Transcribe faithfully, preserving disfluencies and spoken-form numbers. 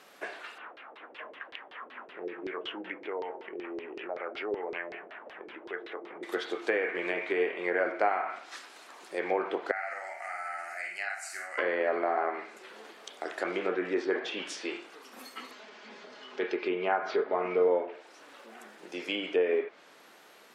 dirò subito eh, la ragione di questo, di questo termine, che in realtà è molto caro a Ignazio e alla, al cammino degli esercizi. Sapete che Ignazio, quando divide